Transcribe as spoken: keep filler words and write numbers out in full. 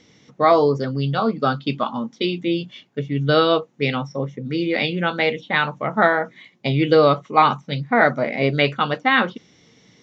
grows, and we know you're going to keep her on T V because you love being on social media, and you done made a channel for her, and you love flaunting her, but it may come a time she